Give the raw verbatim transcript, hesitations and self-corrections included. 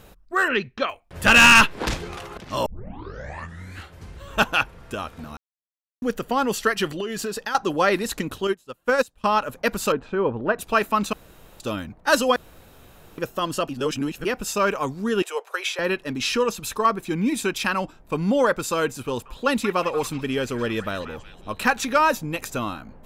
Where did he go? Ta-da! Oh. Haha, Dark Knight. With the final stretch of losers out the way, this concludes the first part of episode two of Let's Play Funtime. As always, give a thumbs up if you enjoyed the episode. I really do appreciate it, and be sure to subscribe if you're new to the channel for more episodes, as well as plenty of other awesome videos already available. I'll catch you guys next time.